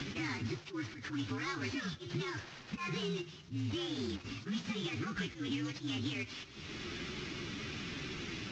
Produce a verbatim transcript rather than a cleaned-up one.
God, worked for twenty-four hours. No, seven days. Let me tell you guys real quick what you're looking at here.